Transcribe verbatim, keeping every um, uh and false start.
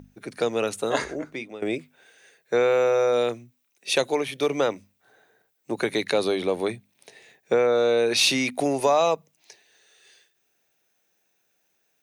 decât camera asta, un pic mai mic. Uh, și acolo și dormeam. Nu cred că e cazul aici la voi. Uh, și cumva